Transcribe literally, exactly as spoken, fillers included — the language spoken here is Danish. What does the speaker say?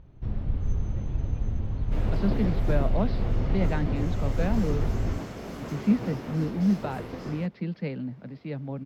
Og så skal de spørge os, hver gang de ønsker at gøre noget. Det sidste lyder umiddelbart mere tiltalende, og det siger Morten